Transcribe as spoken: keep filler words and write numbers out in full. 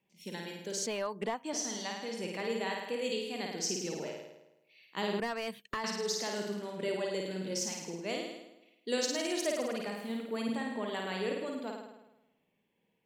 Posicionamiento S E O gracias a enlaces de calidad que dirigen a tu sitio web. ¿Alguna vez has buscado tu nombre o el de tu empresa en Google? Los medios de comunicación cuentan con la mayor puntuación